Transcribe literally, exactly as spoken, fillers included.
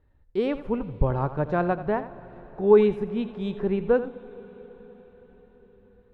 एह् फुल्ल बड़ा कचा लगदा ऐ। कोई इसगी की खरीदग?